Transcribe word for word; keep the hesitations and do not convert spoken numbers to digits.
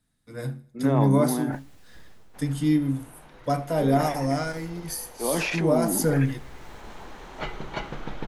né? Então o Não, não negócio é. tem que batalhar lá e Eu acho. suar sangue.